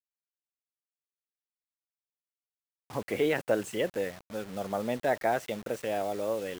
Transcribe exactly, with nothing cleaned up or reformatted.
Ok, hasta el siete. Pues normalmente acá siempre se ha evaluado del